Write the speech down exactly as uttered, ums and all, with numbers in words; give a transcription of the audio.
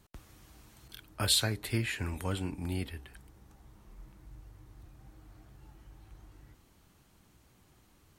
A citation wasn't needed.